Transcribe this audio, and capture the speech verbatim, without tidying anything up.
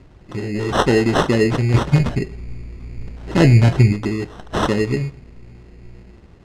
There were solar stars in the center. Had nothing to do with starving.